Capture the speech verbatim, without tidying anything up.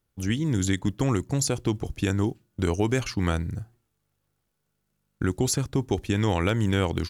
Aujourd'hui, nous écoutons le concerto pour piano de Robert Schumann. Le concerto pour piano en la mineur de